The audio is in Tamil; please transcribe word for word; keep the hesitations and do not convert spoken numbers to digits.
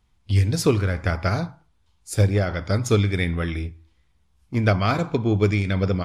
என்ன சொல்கிறாய் தாத்தா? சரியாகத்தான் சொல்லுகிறேன் வள்ளி. இந்த மாரப்ப பூபதி நமது